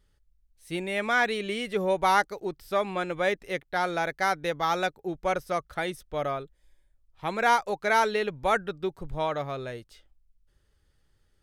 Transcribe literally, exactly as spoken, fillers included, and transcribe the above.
Cinema release होबाक उत्सव मनबैत एकटा लड़का देबालक ऊपरसँ खसि पड़ल। हमरा ओकरा लेल बड्ड दुख भऽ रहल अछि।